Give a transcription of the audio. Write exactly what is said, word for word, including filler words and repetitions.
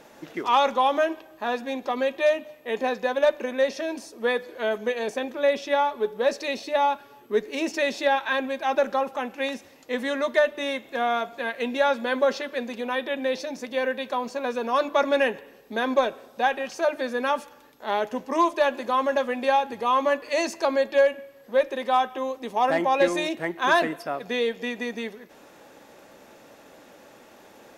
Our government has been committed. It has developed relations with uh, Central Asia, with West Asia, with East Asia, and with other Gulf countries. If you look at the, uh, uh, India's membership in the United Nations Security Council as a non-permanent member, that itself is enough uh, to prove that the government of India, the government is committed with regard to the foreign Thank policy you. Thank and you, the, the, the, the